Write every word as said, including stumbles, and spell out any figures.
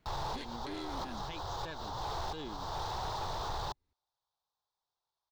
and H seven two.